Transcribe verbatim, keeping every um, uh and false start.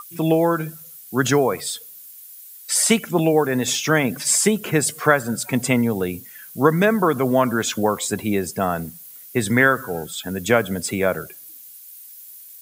the Lord, rejoice. Seek the Lord in his strength. Seek his presence continually. Remember the wondrous works that he has done, his miracles and the judgments he uttered.